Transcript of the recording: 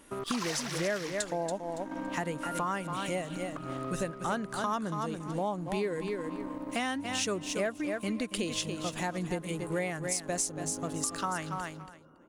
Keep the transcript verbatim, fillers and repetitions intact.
He was very tall, had a fine head, with an uncommonly long beard, and showed every indication of having been a grand specimen of his kind.